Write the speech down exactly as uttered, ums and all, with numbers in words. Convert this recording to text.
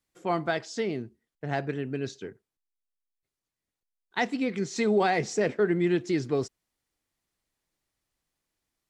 form vaccine that had been administered. I think you can see why I said herd immunity is both